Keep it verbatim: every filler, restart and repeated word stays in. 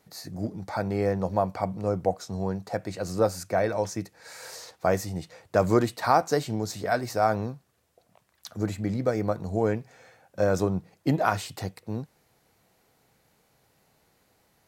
mit guten Paneelen, nochmal ein paar neue Boxen holen, Teppich, also so, dass es geil aussieht, weiß ich nicht. Da würde ich tatsächlich, muss ich ehrlich sagen, würde ich mir lieber jemanden holen, äh, so einen Innenarchitekten,